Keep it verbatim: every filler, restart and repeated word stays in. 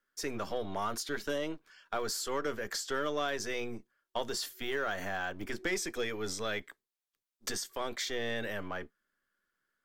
the whole monster thing, I was sort of externalizing all this fear I had, because basically it was like dysfunction and my